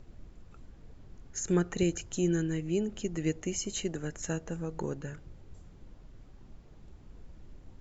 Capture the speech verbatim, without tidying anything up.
смотреть киноновинки две тысячи двадцатого года